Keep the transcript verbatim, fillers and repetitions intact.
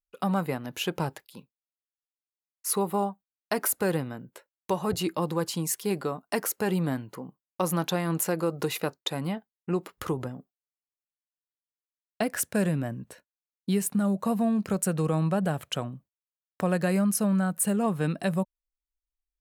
Omawiane przypadki. Słowo eksperyment pochodzi od łacińskiego experimentum, oznaczającego doświadczenie lub próbę. Eksperyment jest naukową procedurą badawczą, polegającą na celowym ewokowaniu